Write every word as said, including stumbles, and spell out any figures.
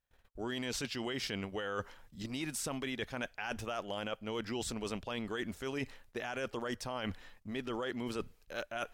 We're in a situation where you needed somebody to kind of add to that lineup. Noah Juulsen wasn't playing great in Philly. They added at the right time, made the right moves at, at